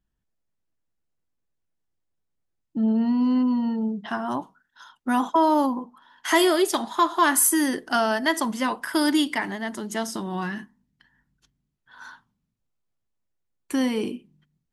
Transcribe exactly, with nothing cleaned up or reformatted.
嗯，好。然后还有一种画画是呃那种比较有颗粒感的那种叫什么啊？对。